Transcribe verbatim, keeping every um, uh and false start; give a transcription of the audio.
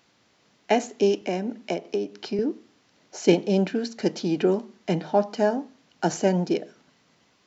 S A M At eight Q Saint Andrew's Cathedral and Hotel Ascendere